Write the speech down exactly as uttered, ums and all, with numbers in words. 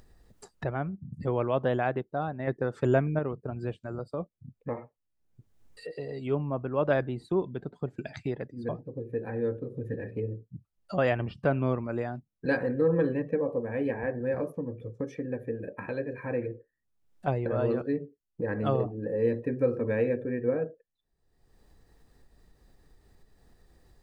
تمام. هو الوضع العادي بتاعها ان هي بتبقى في اللامينر والترانزيشنال ده صح؟ صح. آه، يوم ما بالوضع بيسوء بتدخل في الأخيرة دي صح؟ بتدخل في أيوة بتدخل في الأخيرة. اه يعني مش ده النورمال يعني. لا النورمال اللي هي تبقى طبيعية عادي، وهي أصلا ما بتدخلش إلا في الحالات الحرجة. ايوه فاهم ايوه. قصدي؟ يعني ال- اه ال- هي بتفضل طبيعية طول الوقت.